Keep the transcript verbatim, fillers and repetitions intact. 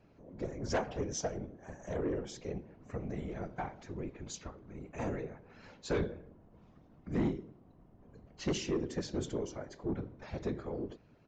get exactly the same area of skin from the uh, back to reconstruct the area. So the tissue, the tissue of the storocyte, is called a pedicle.